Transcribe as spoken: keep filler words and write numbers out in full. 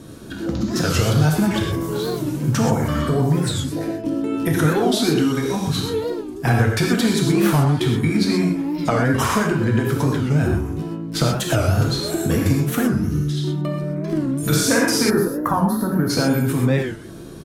such as mathematics, drawing, or music. It can also do the opposite, and activities we find too easy are incredibly difficult to learn, such as making friends. The senses constantly send information